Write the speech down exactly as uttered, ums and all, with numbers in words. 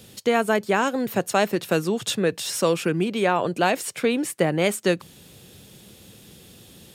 der seit Jahren verzweifelt versucht, mit Social Media und Livestreams der nächste